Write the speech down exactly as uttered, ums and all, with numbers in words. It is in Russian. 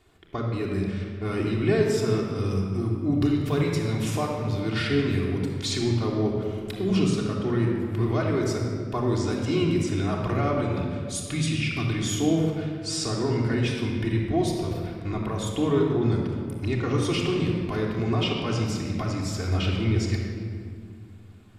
победы является удовлетворительным фактом завершения вот всего того ужаса, который вываливается порой за деньги, целенаправленно, с тысяч адресов, с огромным количеством перепостов на просторы Рунета. Мне кажется, что нет. Поэтому наша позиция и позиция наших немецких